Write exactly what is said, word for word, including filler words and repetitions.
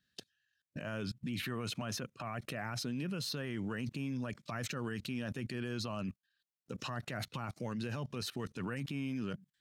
as the Fearless Mindset podcast and give us a ranking, like five-star ranking. I think it is on the podcast platforms. It helps us with the rankings.